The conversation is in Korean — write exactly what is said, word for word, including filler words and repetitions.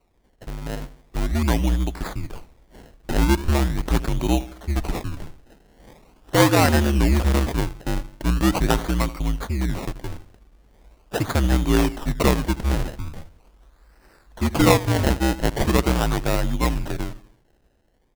너무너무 행복했습니다. 달래판 못할 정도로 행복했습니다. 사이다 하나는 너무 사랑스럽고 은근 제가 쓸 만큼은 충분했었고 십삼 년도에 불편하게 됐습니다. 불편하고 걱정하던 아내가 육아 문제를